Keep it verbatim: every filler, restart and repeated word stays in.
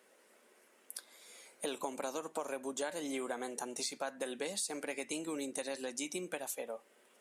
El comprador pot rebutjar el lliurament anticipat del bé sempre que tingui un interès legítim per a fer-ho.